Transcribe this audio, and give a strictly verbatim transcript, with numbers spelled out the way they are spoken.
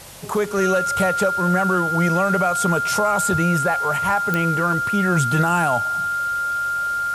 Quickly, let's catch up. Remember, we learned about some atrocities that were happening during Peter's denial.